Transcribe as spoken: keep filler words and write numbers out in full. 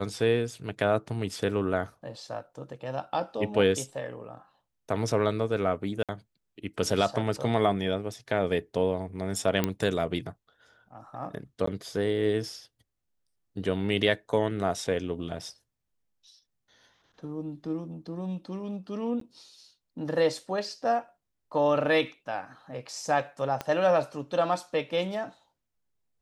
Entonces me queda átomo y célula. Exacto, te queda Y átomo y pues célula. estamos hablando de la vida. Y pues el átomo es como Exacto. la unidad básica de todo, no necesariamente de la vida. Ajá. Entonces yo me iría con las células. Turun, turun, turun, turun, turun. Respuesta correcta. Exacto. La célula es la estructura más pequeña